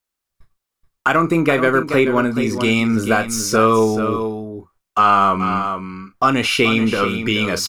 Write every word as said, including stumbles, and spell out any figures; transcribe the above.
I don't think I've don't ever think played I've one ever of these games, games that's so um, um unashamed, unashamed of being a